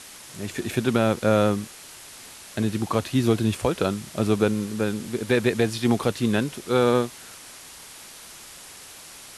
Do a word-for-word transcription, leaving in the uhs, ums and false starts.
Ich, ich finde immer, äh, eine Demokratie sollte nicht foltern. Also wenn, wenn wer, wer, wer sich Demokratie nennt, äh,